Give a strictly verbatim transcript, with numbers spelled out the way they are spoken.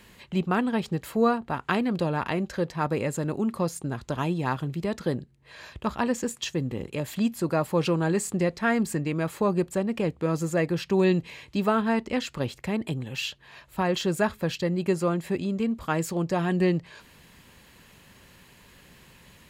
Liebmann rechnet vor, bei einem Dollar Eintritt habe er seine Unkosten nach drei Jahren wieder drin. Doch alles ist Schwindel. Er flieht sogar vor Journalisten der Times, indem er vorgibt, seine Geldbörse sei gestohlen. Die Wahrheit, er spricht kein Englisch. Falsche Sachverständige sollen für ihn den Preis runterhandeln.